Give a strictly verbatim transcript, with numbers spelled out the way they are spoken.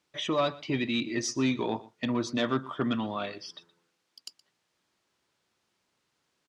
Sexual activity is legal and was never criminalized.